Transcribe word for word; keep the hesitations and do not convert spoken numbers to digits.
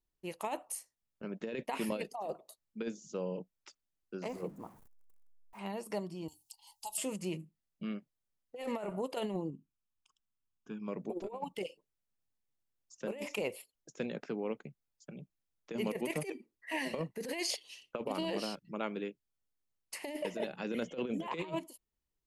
تحقيقات. انا مديلك ما. تحقيقات. بالظبط. اي بالظبط. خدمة. احنا ناس جامدين. طب شوف دي. امم ت مربوطة نون ت مربوطة وواو نون. ت ور استني كاف. استني اكتب وراكي. استني. ت انت مربوطة. بتكتب؟ اه بتغش طبعا، ما انا بتغش. ما انا اعمل ايه؟ عايزين عايزين استخدم لا ذكائي. حاول